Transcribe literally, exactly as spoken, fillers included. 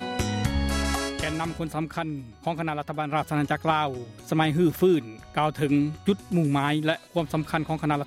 แกนนำคนสำคัญของคณะรัฐบาลราชอาณาจักรลาวสมัยฮื้อฟื้นกล่าวถึงจุดมุ่งหมายและความสำคัญของคณะรั